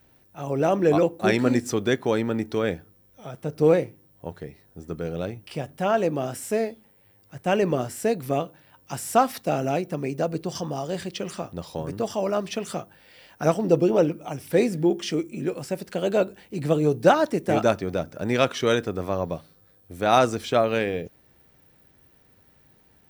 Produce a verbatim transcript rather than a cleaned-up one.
העולם ללא קוקי... האם אני צודק או האם אני טועה? אתה טועה. אוקיי, אז דבר אליי. כי אתה למעשה, אתה למעשה כבר אספת עליי את המידע בתוך המערכת שלך. נכון. בתוך העולם שלך. אנחנו מדברים על, על פייסבוק, שהיא אוספת כרגע, היא כבר יודעת את ה... יודעת, יודעת. אני רק שואל את הדבר הבא. ואז אפשר...